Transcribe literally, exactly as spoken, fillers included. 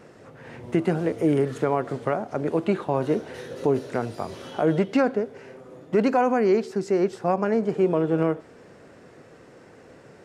তেতিয়াহ'লে এই এইডছ বেমাৰটোৰ পৰা আমি অতি সহজে পৰিত্ৰাণ পাম আৰু দ্বিতীয়তে যদি কাৰোবাৰ এইডছ হৈছে এইডছ হোৱা মানে যে সেই মানুহজনৰ